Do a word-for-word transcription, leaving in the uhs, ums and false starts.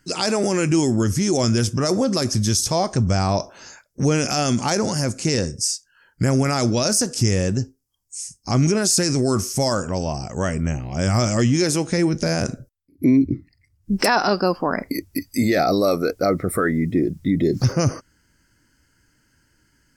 I don't want to do a review on this, but I would like to just talk about when um, I don't have kids. Now, when I was a kid, I'm going to say the word fart a lot right now. Are you guys okay with that? Go, I'll go for it. Yeah, I love it. I would prefer you did. You did.